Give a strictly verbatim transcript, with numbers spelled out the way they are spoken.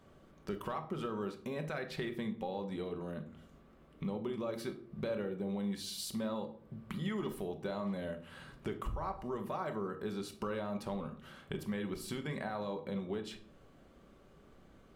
The Crop Preserver's anti-chafing ball deodorant. Nobody likes it better than when you smell beautiful down there. The Crop Reviver is a spray-on toner. It's made with soothing aloe in which